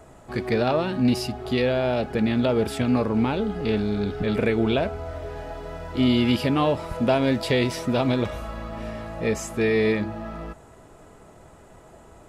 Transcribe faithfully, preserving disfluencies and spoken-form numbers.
que quedaba, ni siquiera tenían la versión normal, el, el regular, y dije no, dame el Chase, dámelo. Este